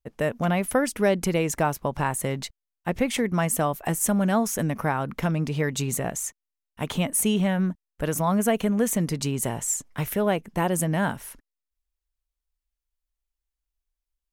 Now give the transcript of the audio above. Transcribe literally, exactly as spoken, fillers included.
that when I first read today's gospel passage, I pictured myself as someone else in the crowd coming to hear Jesus. I can't see him, but as long as I can listen to Jesus, I feel like that is enough.